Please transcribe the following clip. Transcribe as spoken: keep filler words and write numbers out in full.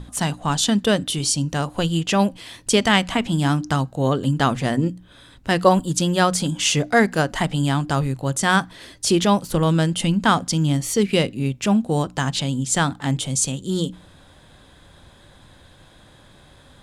在华盛顿举行的会议中接待太平洋岛国领导人。白宫已经邀请十二个太平洋岛屿国家，其中所罗门群岛今年四月与中国达成一项安全协议。